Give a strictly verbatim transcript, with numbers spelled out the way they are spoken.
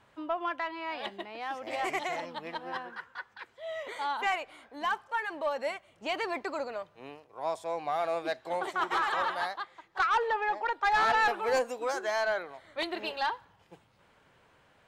நம்ப மாட்டாங்கயா என்னையா அப்படியா சரி லவ் பண்ணும்போது எதை விட்டு கொடுக்கணும் ரோசம் மானம் வெக்கம் சூடு சொர்ண கால்ல விழ கூட தயாரா இருக்கணும் விழுது கூட தயாரா இருக்கணும் விழுந்திருக்கீங்களா